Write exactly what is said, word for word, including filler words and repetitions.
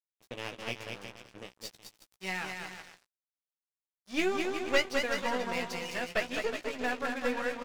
that I like next. Yeah. yeah. You, you went to their home, Aunt Jesus, but he couldn't remember who they were.